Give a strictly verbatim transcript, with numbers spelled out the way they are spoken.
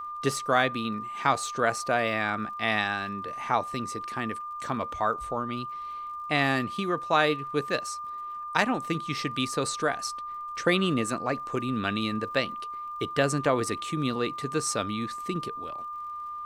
describing how stressed I am and how things had kind of come apart for me. And he replied with this: I don't think you should be so stressed. Training isn't like putting money in the bank. It doesn't always accumulate to the sum you think it will.